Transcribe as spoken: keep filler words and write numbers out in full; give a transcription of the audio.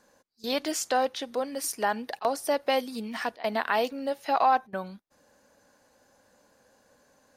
Jedes deutsche Bundesland außer Berlin hat eine eigene Verordnung.